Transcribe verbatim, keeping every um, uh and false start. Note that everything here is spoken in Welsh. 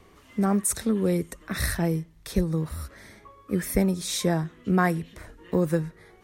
Nant clywed achau, Culhwch, Ewthanasia, Maip, oedd y